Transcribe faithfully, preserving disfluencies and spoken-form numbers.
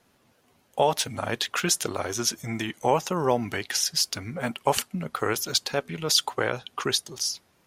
Autunite crystallizes in the orthorhombic system and often occurs as tabular square crystals.